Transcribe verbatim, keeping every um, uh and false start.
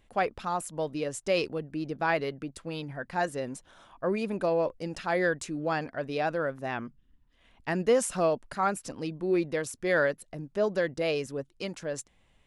quite possible the estate would be divided between her cousins, or even go entire to one or the other of them. And this hope constantly buoyed their spirits and filled their days with interest